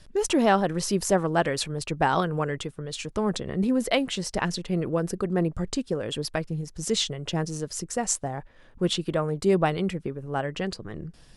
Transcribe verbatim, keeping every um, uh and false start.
Mister Hale had received several letters from Mister Bell and one or two from Mister Thornton, and he was anxious to ascertain at once a good many particulars respecting his position and chances of success there, which he could only do by an interview with the latter gentleman.